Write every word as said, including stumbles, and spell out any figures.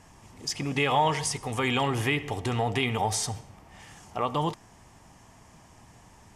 Ce qui nous dérange, c'est qu'on veuille l'enlever pour demander une rançon. Alors dans votre